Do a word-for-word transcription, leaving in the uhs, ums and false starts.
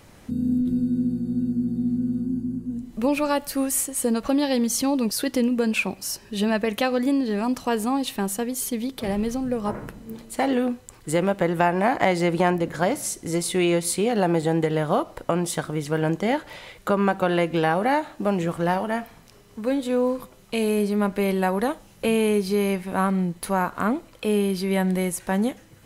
Bonjour à tous, c'est notre première émission, donc souhaitez-nous bonne chance. Je m'appelle Caroline, j'ai vingt-trois ans et je fais un service civique à la Maison de l'Europe. Salut, je m'appelle Vanna et je viens de Grèce. Je suis aussi à la Maison de l'Europe en service volontaire, comme ma collègue Laura. Bonjour Laura. Bonjour, et je m'appelle Laura et j'ai vingt-trois ans et je viens d'Espagne.